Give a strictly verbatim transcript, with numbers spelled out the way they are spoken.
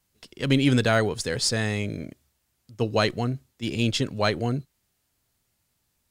I mean, even the direwolves there saying the white one, the ancient white one,